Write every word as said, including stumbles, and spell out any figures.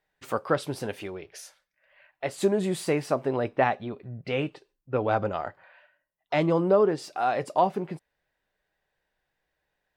for Christmas in a few weeks. As soon as you say something like that, you date the webinar. And you'll notice uh, it's often